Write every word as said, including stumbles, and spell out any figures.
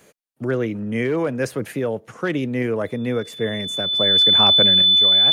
really new, and this would feel pretty new, like a new experience that players could hop in and enjoy. I,